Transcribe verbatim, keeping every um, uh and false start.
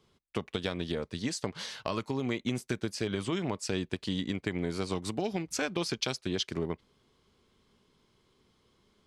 тобто я не є атеїстом, але коли ми інституціалізуємо цей такий інтимний зв'язок з Богом, це досить часто є шкідливим.